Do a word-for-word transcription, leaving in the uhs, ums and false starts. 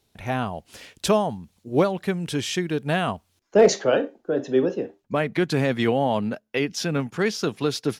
How. Tom, welcome to Shoot It Now. Thanks, Craig. Great to be with you. Mate, good to have you on. It's an impressive list of